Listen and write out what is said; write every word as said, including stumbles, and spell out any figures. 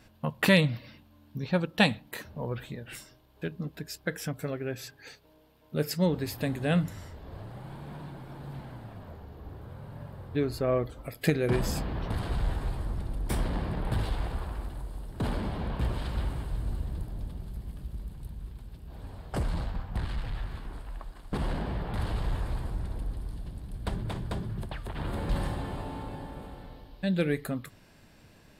Okay, we have a tank over here. Did not expect something like this. Let's move this tank then. Use our artilleries. And the recon.